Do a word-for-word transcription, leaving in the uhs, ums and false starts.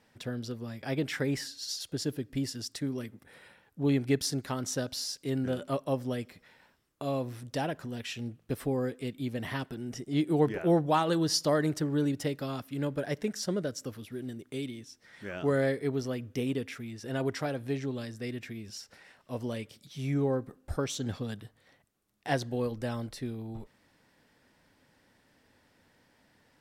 in terms of like, I can trace specific pieces to like William Gibson concepts in the, of, of like, of data collection before it even happened or, yeah. or while it was starting to really take off, you know, but I think some of that stuff was written in the eighties yeah. where it was like data trees. And I would try to visualize data trees of like your personhood as boiled down to